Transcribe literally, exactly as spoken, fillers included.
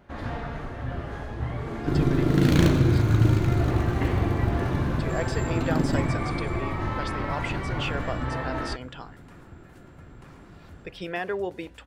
Sensitivity. To exit aim down sight sensitivity, press the options and share buttons at the same time. The Keymander will beep